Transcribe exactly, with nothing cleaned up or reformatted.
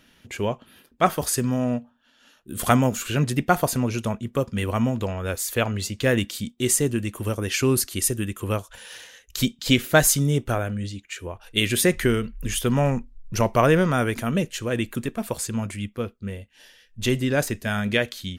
tu vois. Pas forcément, vraiment, je me dis pas forcément juste dans le hip-hop, mais vraiment dans la sphère musicale et qui essaie de découvrir des choses, qui essaie de découvrir, qui, qui est fasciné par la musique, tu vois. Et je sais que, justement, j'en parlais même avec un mec, tu vois, il écoutait pas forcément du hip-hop, mais J Dilla, c'était un gars qui,